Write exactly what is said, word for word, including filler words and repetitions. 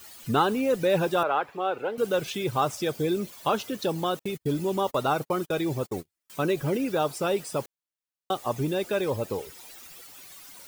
નાનીએ બે હજાર આઠમાં રંગદર્શી હાસ્ય ફિલ્મ અષ્ટચમ્માથી ફિલ્મોમાં પદાર્પણ કર્યું હતું અને ઘણી વ્યાવસાયિક સફળતામાં અભિનય કર્યો હતો.